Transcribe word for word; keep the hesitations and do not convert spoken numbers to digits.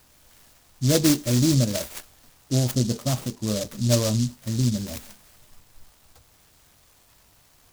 Rebbe Elimelech authored the classic work Noam Elimelech.